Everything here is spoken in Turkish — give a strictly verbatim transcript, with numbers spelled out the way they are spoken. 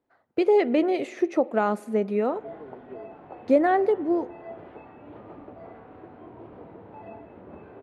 Bir de beni şu çok rahatsız ediyor. Genelde bu